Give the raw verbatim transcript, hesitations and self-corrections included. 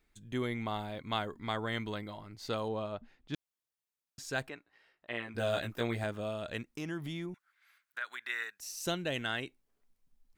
doing my my my rambling on. So uh, just a second, and uh, and then we have uh, an interview that we did Sunday night